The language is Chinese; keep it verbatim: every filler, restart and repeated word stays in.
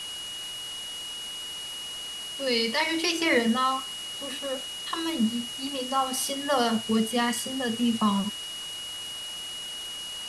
对，但是这些人呢，就是他们移移民到新的国家、新的地方，